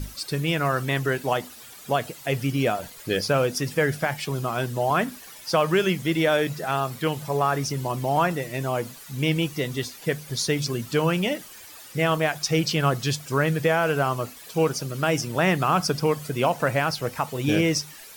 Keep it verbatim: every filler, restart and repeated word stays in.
to me, and I remember it like like a video. Yeah. So it's it's very factual in my own mind. So I really videoed um, doing Pilates in my mind, and I mimicked and just kept procedurally doing it. Now I'm out teaching, I just dream about it. Um, I've taught at some amazing landmarks. I taught for the Opera House for a couple of years.